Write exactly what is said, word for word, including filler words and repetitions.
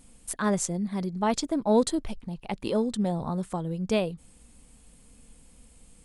Allison had invited them all to a picnic at the old mill on the following day.